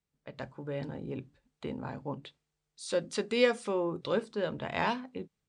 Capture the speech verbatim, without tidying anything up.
at der kunne være noget hjælp den vej rundt. Så, så det at få drøftet, om der er et